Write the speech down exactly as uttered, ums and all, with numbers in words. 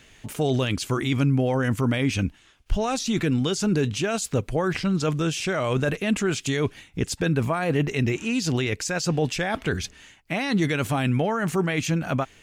Full links for even more information. Plus, you can listen to just the portions of the show that interest you. It's been divided into easily accessible chapters. And you're going to find more information about